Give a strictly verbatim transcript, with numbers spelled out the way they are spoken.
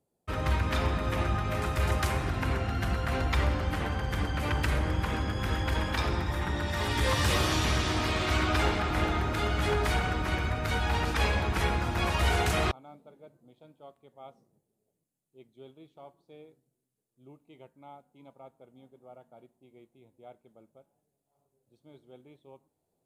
अंतर्गत मिशन चौक के पास एक ज्वेलरी शॉप से लूट की घटना तीन अपराध कर्मियों के द्वारा कारित की गई थी हथियार के बल पर, जिसमें उस ज्वेलरी शॉप